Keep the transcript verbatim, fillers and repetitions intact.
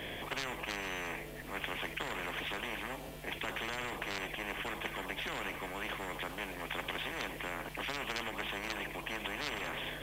Creo que nuestro sector, el oficialismo, está claro que tiene fuertes convicciones, como dijo también nuestra presidenta. Nosotros tenemos que seguir discutiendo ideas.